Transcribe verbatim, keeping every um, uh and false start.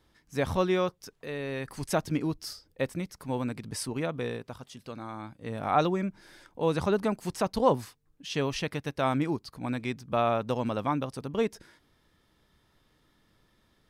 זה יכול להיות אה, קבוצת מיעוט אתנית, כמו נגיד בסוריה, תחת שלטון העלווים, או זה יכול להיות גם קבוצת רוב שעושקת את המיעוט, כמו נגיד בדרום הלבן בארצות הברית.